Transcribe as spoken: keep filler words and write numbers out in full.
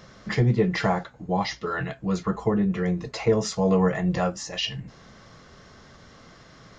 The contributed track "Washburn" was recorded during the "Tail Swallower and Dove" session.